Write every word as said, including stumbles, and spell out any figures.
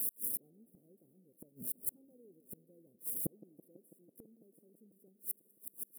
林台打野證，參加呢個活動嘅人喺二者至公開抽籤之中